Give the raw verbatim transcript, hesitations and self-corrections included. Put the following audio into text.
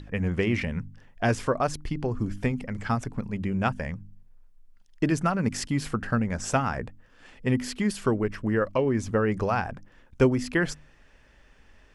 an evasion, as for us people who think and consequently do nothing, it is not an excuse for turning aside, an excuse for which we are always very glad, though we scarcely